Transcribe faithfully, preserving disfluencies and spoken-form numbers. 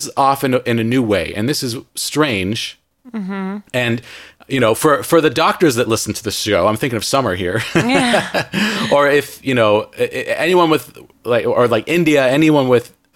off in a, in a new way. And this is strange. Mm-hmm. And, you know, for, for the doctors that listen to the show, I'm thinking of Summer here. Yeah. Or if, you know, anyone with like, or like India, anyone with